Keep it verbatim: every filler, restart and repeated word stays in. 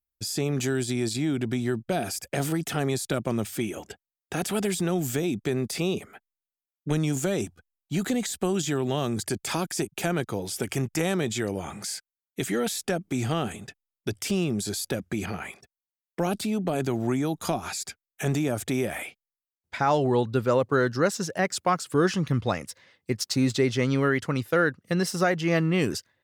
The same jersey as you to be your best every time you step on the field. That's why there's no vape in team. When you vape, you can expose your lungs to toxic chemicals that can damage your lungs. If you're a step behind, the team's a step behind. Brought to you by The Real Cost and the F D A. Palworld developer addresses Xbox version complaints. It's Tuesday, January twenty-third, and this is I G N News.